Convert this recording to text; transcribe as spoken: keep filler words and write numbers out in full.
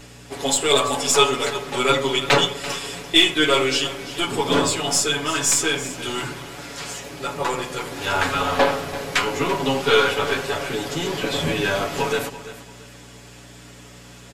pour construire l'apprentissage de l'algorithmie et de la logique de programmation en C M un et C M deux. La parole est à vous. Bien, ben, bonjour, donc euh, je m'appelle Pierre Plonicki, je suis euh, prof d'informatique.